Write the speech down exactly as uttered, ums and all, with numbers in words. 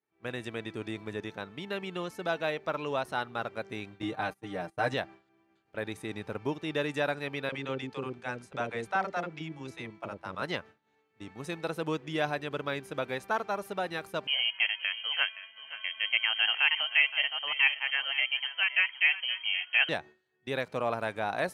Manajemen dituding menjadikan Minamino sebagai perluasan marketing di Asia saja. Prediksi ini terbukti dari jarangnya Minamino diturunkan sebagai starter di musim pertamanya. Di musim tersebut dia hanya bermain sebagai starter sebanyak sepuluh. Ya, Direktur Olahraga A S